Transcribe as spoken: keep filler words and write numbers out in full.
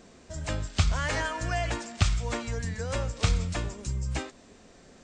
I am waiting for your love.